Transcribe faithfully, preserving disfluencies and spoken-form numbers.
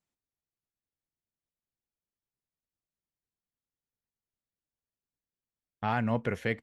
Ah, no, perfecto.